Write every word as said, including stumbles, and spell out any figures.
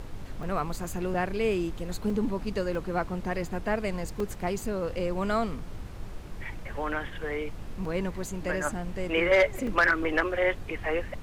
Bueno, vamos a saludarle y que nos cuente un poquito de lo que va a contar esta tarde en Escuts Kaiso. Egunon. Egunon, soy... Bueno, pues interesante. Bueno, mire, sí. bueno mi nombre es Isaías